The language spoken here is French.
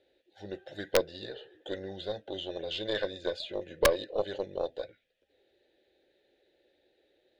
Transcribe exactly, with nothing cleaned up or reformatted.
Vous ne pouvez pas dire que nous imposons la généralisation du bail environnemental.